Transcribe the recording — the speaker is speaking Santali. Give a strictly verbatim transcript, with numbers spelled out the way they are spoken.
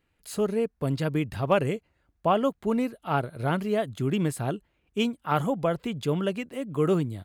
ᱥᱳᱨ ᱨᱮ ᱯᱟᱧᱡᱟᱵᱤ ᱰᱷᱟᱵᱟᱨᱮ ᱯᱟᱞᱚᱠ ᱯᱚᱱᱤᱨ ᱟᱨ ᱨᱟᱱ ᱨᱮᱭᱟᱜ ᱡᱩᱲᱤ ᱢᱮᱥᱟᱞ ᱤᱧ ᱟᱨᱦᱚᱸ ᱵᱟᱹᱲᱛᱤ ᱡᱚᱢ ᱞᱟᱹᱜᱤᱫ ᱮ ᱜᱚᱲᱚ ᱟᱹᱧᱟᱹ ᱾